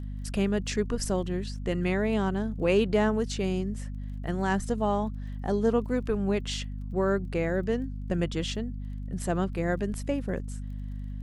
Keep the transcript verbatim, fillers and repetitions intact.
came a troop of soldiers, then Mariana, weighed down with chains, and last of all, a little group in which were Garabin, the magician, and some of Garabin's favorites.